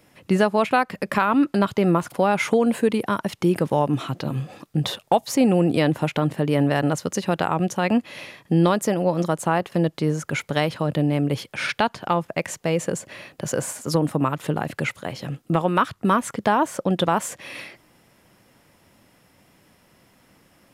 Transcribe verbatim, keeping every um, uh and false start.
Dieser Vorschlag kam, nachdem Musk vorher schon für die AfD geworben hatte. Und ob sie nun ihren Verstand verlieren werden, das wird sich heute Abend zeigen. neunzehn Uhr unserer Zeit findet dieses Gespräch heute nämlich statt auf X Spaces. Das ist so ein Format für Live-Gespräche. Warum macht Musk das und was